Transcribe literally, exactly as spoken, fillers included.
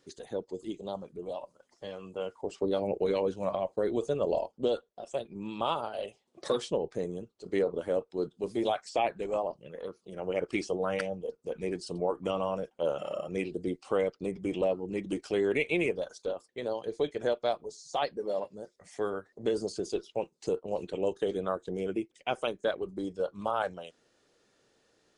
to help with economic development. And uh, of course, we all we always want to operate within the law. But I think my personal opinion to be able to help would, would be like site development. If, you know, we had a piece of land that, that needed some work done on it, uh, needed to be prepped, needed to be leveled, needed to be cleared, any of that stuff. You know, if we could help out with site development for businesses that's want to, wanting to locate in our community, I think that would be the my main